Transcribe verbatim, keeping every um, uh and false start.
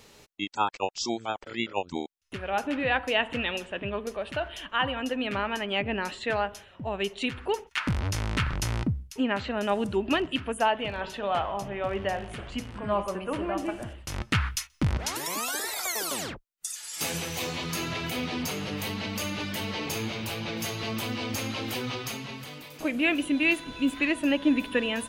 I tako čuva prirodu. Vjerovatno je bio jako jeftin, ne mogu setim koliko je koštao, ali onda mi je mama na njega našila ovaj čipku i našila novu dugman i pozadi je našila ovaj, ovaj deli sa čipkom. Mnogo mi se dopada. Koji bio, mislim, bio inspirisan nekim viktorijanskim